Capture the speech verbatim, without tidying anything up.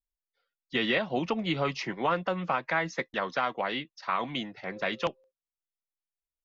爺爺好鍾意去荃灣登發街食油炸鬼炒麵艇仔粥